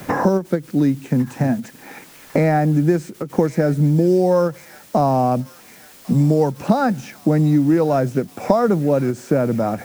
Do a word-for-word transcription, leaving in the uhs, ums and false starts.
perfectly content. And this, of course, has more, uh, more punch when you realize that part of what is said about